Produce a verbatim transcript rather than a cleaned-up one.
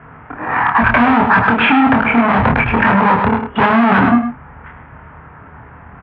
А скажи, а почему так всегда такси работает? Я нужен.